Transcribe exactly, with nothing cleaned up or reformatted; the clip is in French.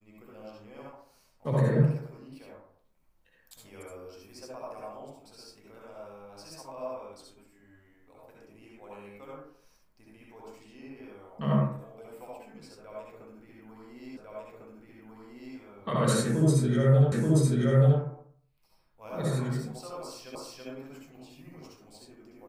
une école d'ingénieur en okay. mécatronique. Et euh, j'ai fait ça par alternance, donc ça c'était quand même euh, assez sympa parce que tu en fait, t'es payé pour aller à l'école, t'es payé pour étudier, euh, ah. on paye une fortune, mais ça permet quand même de payer le loyer, ça permet quand même de payer le loyer. Euh, ah bah c'est beau, c'est déjà bon, c'est beau, c'est déjà bon. Ouais, ah, c'est, c'est pour ça, moi, si jamais, si jamais tu continues, moi je te conseille de payer pour